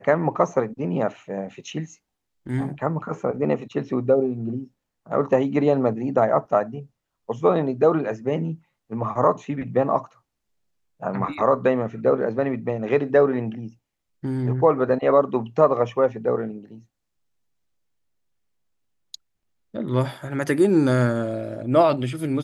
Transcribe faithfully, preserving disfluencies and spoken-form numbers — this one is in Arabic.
كان مكسر الدنيا في في تشيلسي، يعني امم كان مكسر الدنيا في تشيلسي والدوري الانجليزي. انا قلت هيجي ريال مدريد هيقطع الدنيا، خصوصا ان الدوري الاسباني المهارات فيه بتبان اكتر، يعني حقيقة. المهارات دايما في الدوري الاسباني بتبان غير الدوري الانجليزي. امم القوة البدنية برضو بتطغى شوية في الدوري الانجليزي. يلا احنا محتاجين آه، نقعد نشوف الموسم